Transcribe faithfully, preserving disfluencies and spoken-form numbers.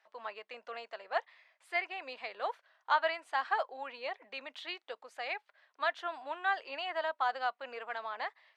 மையத்தின் துணைத் தலைவர் செர்கே மிஹைலோவ், அவரின் சக ஊழியர் டிமிட்ரி டொகுசேவ் மற்றும் முன்னாள் இணையதள பாதுகாப்பு நிறுவனமான